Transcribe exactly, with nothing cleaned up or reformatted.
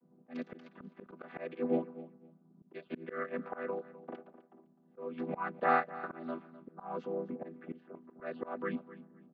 And if it's too thick of a head, it will get hinder and idle. So you want that kind of nozzle and piece of red rubbery